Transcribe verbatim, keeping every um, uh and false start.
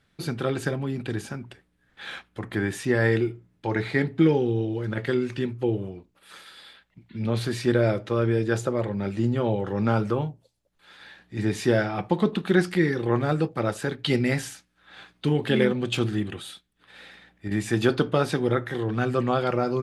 centrales era muy interesante, porque decía él, por ejemplo, en aquel tiempo, no sé si era todavía, ya estaba Ronaldinho o Ronaldo, y decía, ¿a poco tú crees que Ronaldo para ser quien es tuvo que leer Mm. muchos libros? Y dice, yo te puedo asegurar que Ronaldo no ha agarrado